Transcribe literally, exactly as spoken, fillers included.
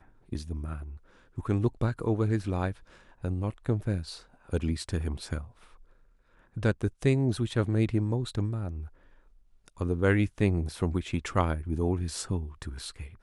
is the man who can look back over his life and not confess, at least to himself, that the things which have made him most a man are the very things from which he tried with all his soul to escape.